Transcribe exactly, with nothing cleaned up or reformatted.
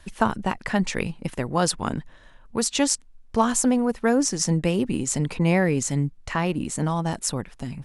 He thought that country, if there was one, was just blossoming with roses and babies and canaries and tidies and all that sort of thing.